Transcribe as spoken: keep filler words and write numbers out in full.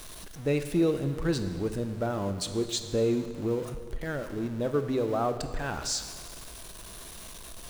They feel imprisoned within bounds which they will apparently never be allowed to pass.